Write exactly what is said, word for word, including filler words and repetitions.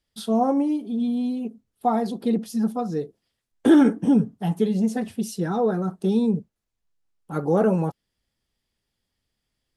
some e faz o que ele precisa fazer. A inteligência artificial, ela tem agora uma